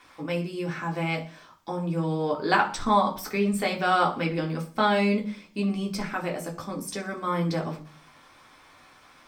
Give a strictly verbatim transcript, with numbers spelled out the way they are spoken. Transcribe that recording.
or maybe you have it on your laptop screensaver, maybe on your phone. You need to have it as a constant reminder of